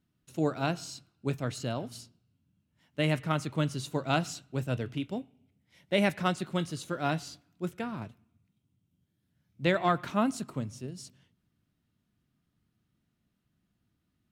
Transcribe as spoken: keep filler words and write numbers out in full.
for us with ourselves. They have consequences for us with other people. They have consequences for us with God. There are consequences